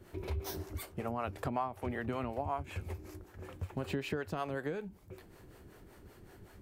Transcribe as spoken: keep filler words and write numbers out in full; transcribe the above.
You don't want it to come off when you're doing a wash. Once your shirt's on there good,